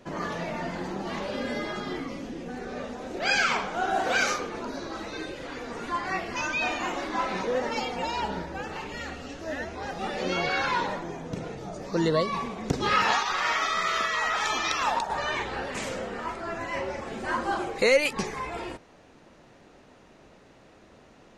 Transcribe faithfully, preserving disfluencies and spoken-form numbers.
खुली भाई फेरी